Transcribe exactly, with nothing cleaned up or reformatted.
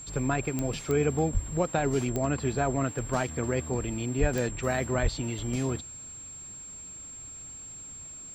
To make it more streetable, what they really wanted to is they wanted to break the record in India. The drag racing is new. It's